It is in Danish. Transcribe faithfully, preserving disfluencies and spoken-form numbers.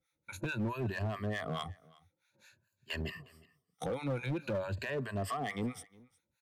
fed måde, det her med at jamen, prøve noget nyt og skabe en erfaring inden